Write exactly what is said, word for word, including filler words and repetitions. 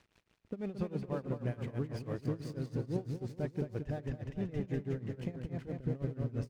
The Minnesota Department of Natural Resources says the wolves suspected of attacking a teenager during a camping trip in northern